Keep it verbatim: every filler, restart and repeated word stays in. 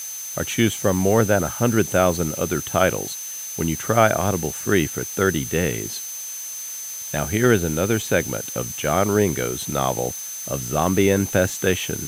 or choose from more than one hundred thousand other titles when you try Audible free for thirty days. Now here is another segment of John Ringo's novel of Zombie Infestation.